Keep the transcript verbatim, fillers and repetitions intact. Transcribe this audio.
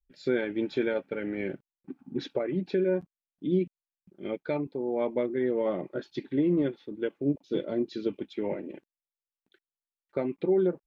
с вентиляторами испарителя и кантового обогрева остекления для функции антизапотевания. Контроллер